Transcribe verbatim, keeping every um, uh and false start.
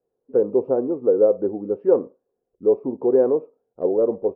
en dos años la edad de jubilación. Los surcoreanos abogaron por